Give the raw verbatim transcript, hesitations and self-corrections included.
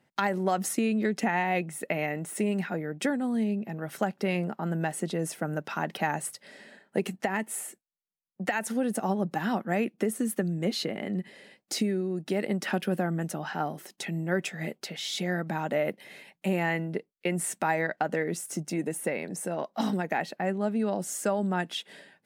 I love seeing your tags and seeing how you're journaling and reflecting on the messages from the podcast. Like that's, that's what it's all about, right? This is the mission, to get in touch with our mental health, to nurture it, to share about it, and inspire others to do the same. So, oh my gosh, I love you all so much